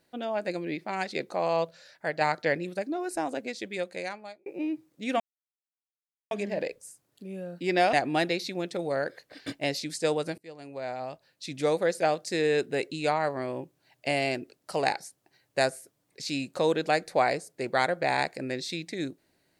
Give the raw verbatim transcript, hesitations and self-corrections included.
oh, no, I think I'm going to be fine. She had called her doctor, and he was like, no, it sounds like it should be okay. I'm like, mm-mm, you don't, don't get headaches. Yeah. You know, that Monday she went to work, and she still wasn't feeling well. She drove herself to the E R room and collapsed. That's She coded like twice. They brought her back, and then she, too,